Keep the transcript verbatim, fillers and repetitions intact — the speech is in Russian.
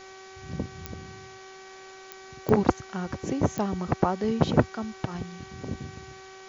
Курс акций самых падающих компаний.